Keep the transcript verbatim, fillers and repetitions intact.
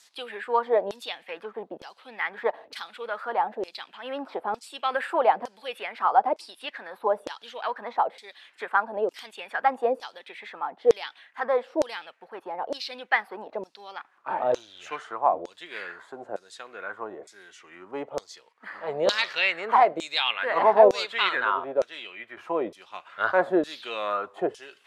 就是说是您减肥就是比较困难，就是常说的喝凉水长胖，因为你脂肪细胞的数量它不会减少了，它体积可能缩小，就说哎我可能少吃，脂肪可能有看减小，但减小的只是什么质量，它的数量呢不会减少，一生就伴随你这么多了。哎，说实话，我这个身材呢相对来说也是属于微胖型。哎，您还可以，您太低调了。不不不，这一点都不低调，这有一句说一句哈。但是这个确实